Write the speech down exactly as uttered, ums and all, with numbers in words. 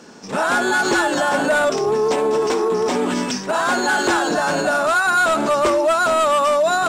La la la la la, ooh. La la la la la, oh, oh, oh, oh.